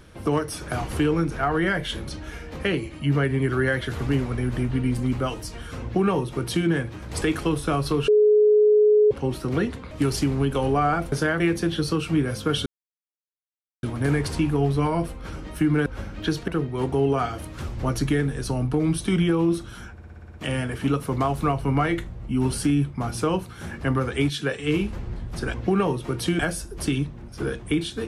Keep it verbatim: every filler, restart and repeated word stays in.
thoughts, our feelings, our reactions. Hey, you might even get a reaction from me when their D V Ds need belts. Who knows? But tune in. Stay close to our social. Post a link. You'll see when we go live. So pay attention to social media, especially when N X T goes off. A few minutes, just pick it. We'll go live. Once again, it's on Boom Studios. And if you look for Mouthing Off a Mic, you will see myself and Brother H to the A to the who knows, but to S T to the H to the